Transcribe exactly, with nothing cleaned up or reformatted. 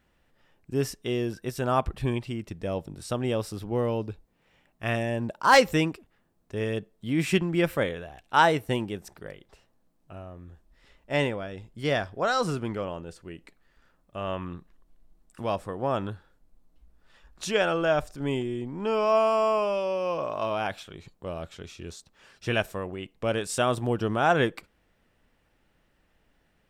This is, it's an opportunity to delve into somebody else's world. And I think that you shouldn't be afraid of that. I think it's great. Um, anyway, yeah, what else has been going on this week? Um, well, for one, Jenna left me. No. Oh, actually, well, actually, she just, she left for a week, but it sounds more dramatic.